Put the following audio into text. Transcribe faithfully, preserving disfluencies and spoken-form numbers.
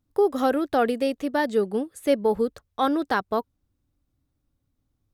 କୁ ଘରୁ ତଡ଼ିଦେଇଥିବା ଯୋଗୁଁ ସେ ବହୁତ୍ ଅନୁତାପ